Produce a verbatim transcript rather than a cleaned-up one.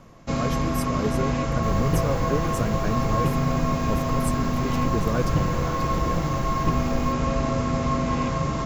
Beispielsweise kann der Nutzer ohne sein Eingreifen auf kostenpflichtige Seiten geleitet werden.